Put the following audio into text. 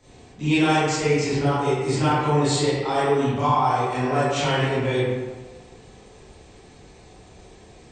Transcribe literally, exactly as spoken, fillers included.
The United States is not, is not going to sit idly by and let China invade